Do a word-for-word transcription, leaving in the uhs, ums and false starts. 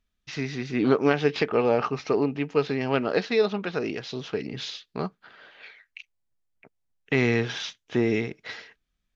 Sí, sí, sí, me me has hecho acordar justo un tipo de sueños. Bueno, eso ya no son pesadillas, son sueños, ¿no? Este,